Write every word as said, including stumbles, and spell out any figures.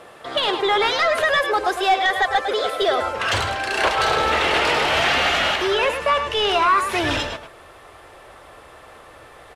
Ejemplo, le lanza las motosierras a Patricio. ¿Y esta qué hace?